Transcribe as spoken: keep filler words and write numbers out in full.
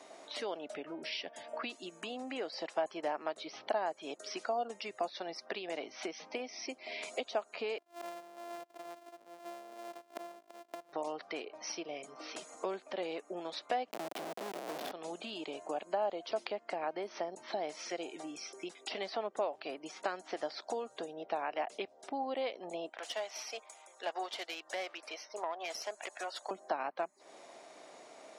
peluche. Qui i bimbi, osservati da magistrati e psicologi, possono esprimere se stessi e ciò che a volte silenzi. Oltre uno specchio possono udire e guardare ciò che accade senza essere visti. Ce ne sono poche distanze d'ascolto in Italia, eppure nei processi la voce dei baby testimoni è sempre più ascoltata.